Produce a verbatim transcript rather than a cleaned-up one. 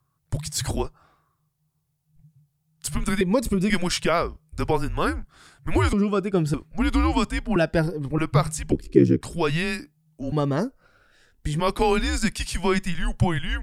pour qui tu crois. Tu peux me traiter, moi, tu peux me dire que moi, je suis cave de penser de même, mais moi, j'ai toujours voté comme ça. Moi, j'ai toujours voté pour, la per- pour le parti pour qui que je croyais au moment, puis je m'en calisse de qui qui va être élu ou pas élu.